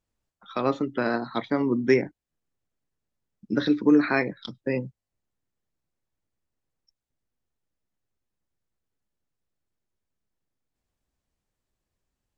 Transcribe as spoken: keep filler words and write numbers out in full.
خلاص انت حرفيا بتضيع، داخل في كل حاجة حرفيا.